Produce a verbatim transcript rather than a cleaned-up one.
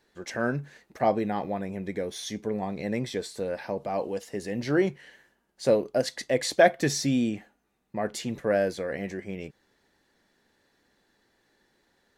return, probably not wanting him to go super long innings just to help out with his injury. So uh, expect to see Martin Perez or Andrew Heaney.